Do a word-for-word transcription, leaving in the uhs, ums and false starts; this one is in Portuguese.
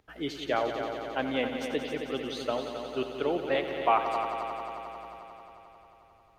Este álbum, a minha lista de reprodução do Throwback Party.